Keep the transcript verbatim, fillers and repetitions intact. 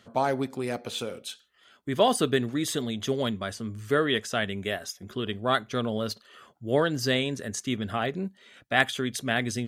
bi-weekly episodes. We've also been recently joined by some very exciting guests, including rock journalist Warren Zanes and Stephen Hayden, Backstreet Magazine